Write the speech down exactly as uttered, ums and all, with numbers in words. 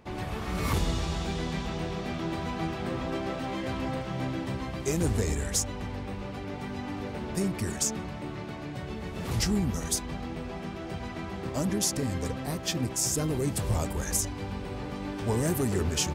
Innovators, thinkers, dreamers, understand that action accelerates progress. Wherever your mission